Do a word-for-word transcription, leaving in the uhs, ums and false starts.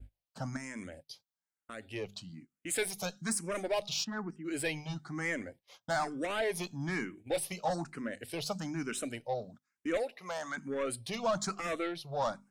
commandment I give to you. He says, it's a, this what I'm about to share with you is a new commandment. Now, why is it new? What's the old command? If there's something new, there's something old. The old commandment was, do unto others what?